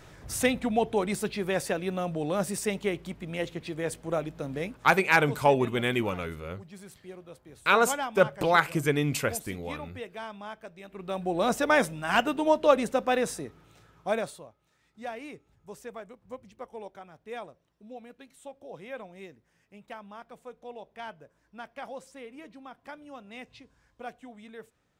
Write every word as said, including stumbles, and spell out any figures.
sem que o motorista tivesse ali na ambulância e sem que a equipe médica tivesse por ali também. I think Adam Cole would win anyone over. Aleister Black is an interesting one. Conseguiram pegar a maca dentro da ambulância, mas nada do motorista aparecer. Olha só. E aí, você vai ver, vou pedir para colocar na tela o momento em que socorreram ele, em que a maca foi colocada na carroceria de uma caminhonete para que o Wheeler